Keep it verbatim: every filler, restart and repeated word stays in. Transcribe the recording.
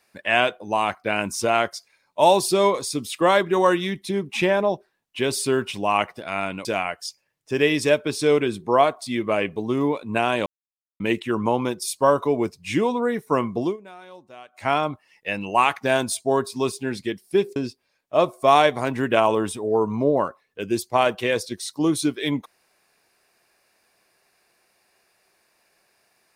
at Locked On Sox. Also, subscribe to our YouTube channel. Just search Locked On Sox. Today's episode is brought to you by Blue Nile. Make your moment sparkle with jewelry from Blue Nile dot com, and Locked On Sports listeners get fifty of five hundred dollars or more. This podcast exclusive in